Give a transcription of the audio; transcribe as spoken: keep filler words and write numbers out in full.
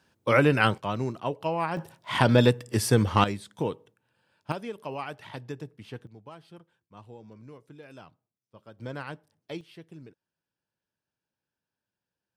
أعلن عن قانون أو قواعد حملت اسم هايز كود. هذه القواعد حددت بشكل مباشر ما هو ممنوع في الإعلام، فقد منعت أي شكل من